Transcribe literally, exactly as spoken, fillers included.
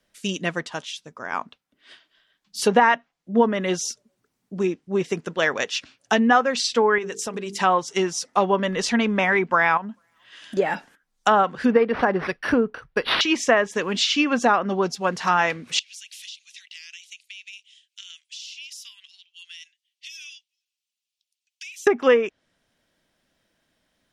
feet never touched the ground. So that woman is, we we think, the Blair Witch. Another story that somebody tells is a woman, is her name Mary Brown? Yeah. Um, who they decide is a kook, but she says that when she was out in the woods one time, she was like fishing with her dad, I think maybe, um, she saw an old woman who basically